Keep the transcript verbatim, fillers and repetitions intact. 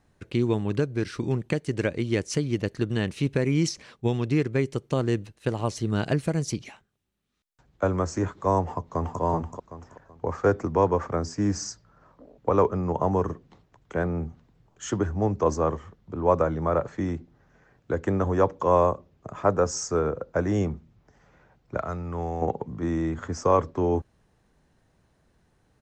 ومدبر شؤون كاتدرائية سيدة لبنان في باريس ومدير بيت الطالب في العاصمة الفرنسية. المسيح قام حقا حقا. وفاة البابا فرانسيس ولو أنه أمر كان شبه منتظر بالوضع اللي مرق فيه، لكنه يبقى حدث أليم لأنه بخسارته